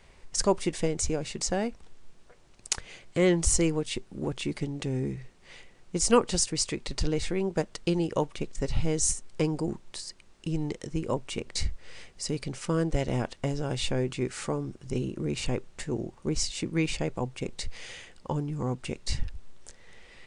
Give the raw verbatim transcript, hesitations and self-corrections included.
sculptured fancy, I should say, and see what you, what you can do. It's not just restricted to lettering, but any object that has angles in the object. So you can find that out as I showed you from the reshape tool, reshape object on your object.